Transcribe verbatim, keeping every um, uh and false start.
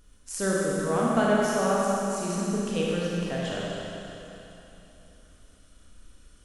Serve with drawn butternut sauce, seasoned with capers and ketchup.